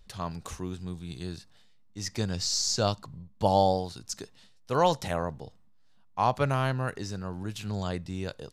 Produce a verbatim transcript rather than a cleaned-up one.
Tom Cruise movie is is gonna suck balls. It's good. They're all terrible. Oppenheimer is an original idea. It